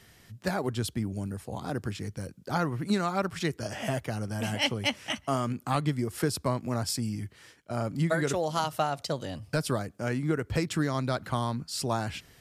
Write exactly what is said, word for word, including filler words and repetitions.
That would just be wonderful. I'd appreciate that. I would, you know, I'd appreciate the heck out of that, actually. um, I'll give you a fist bump when I see you. Uh, you Virtual can go to, high five till then. That's right. Uh, you can go to patreon.com slash